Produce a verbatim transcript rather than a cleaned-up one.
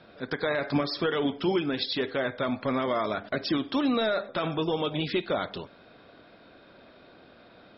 такая атмасфера утульнасці, якая там панавала. А ці утульна там было магніфікату?